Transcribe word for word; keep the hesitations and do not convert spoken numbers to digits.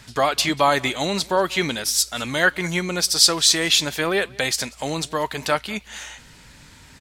Brought to you by the Owensboro Humanists, an American Humanist Association affiliate based in Owensboro, Kentucky.